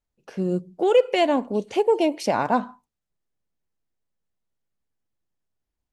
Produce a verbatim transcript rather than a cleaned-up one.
그 꼬리빼라고 태국에 혹시 알아?